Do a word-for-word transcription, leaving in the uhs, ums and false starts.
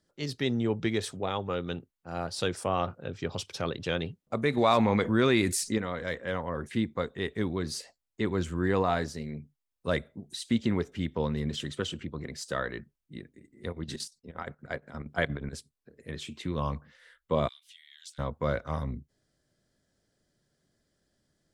has been your biggest wow moment uh, so far of your hospitality journey? A big wow moment, really, it's, you know, I, I don't want to repeat, but it, it was, it was realizing, like, speaking with people in the industry, especially people getting started, you, you know, we just, you know, I, I, I'm, I haven't been in this industry too long, but a few years now, but, um,